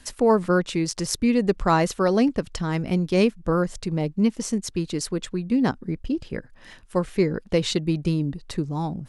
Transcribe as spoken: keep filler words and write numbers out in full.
four virtues disputed the prize for a length of time and gave birth to magnificent speeches which we do not repeat here, for fear they should be deemed too long.